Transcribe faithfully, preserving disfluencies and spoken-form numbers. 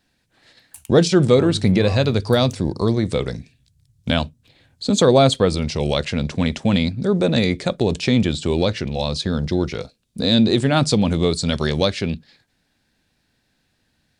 Registered voters can get ahead of the crowd through early voting. Now, since our last presidential election in twenty twenty, there have been a couple of changes to election laws here in Georgia. And if you're not someone who votes in every election,